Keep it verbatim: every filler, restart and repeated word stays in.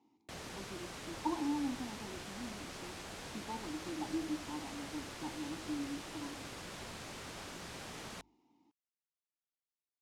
Okay, oh, I know, I know, I know. People when say like you before that level, like never see me before.